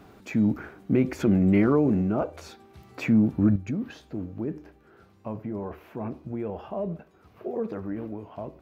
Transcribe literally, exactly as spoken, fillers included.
to make some narrow nuts to reduce the width of your front wheel hub or the rear wheel hub